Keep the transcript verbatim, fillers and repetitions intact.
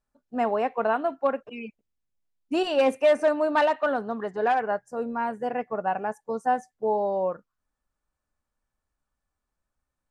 me voy acordando porque sí, es que soy muy mala con los nombres. Yo la verdad soy más de recordar las cosas por,